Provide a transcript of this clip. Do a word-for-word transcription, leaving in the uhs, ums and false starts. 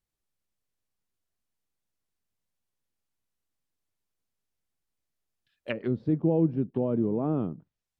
É, eu sei que o auditório lá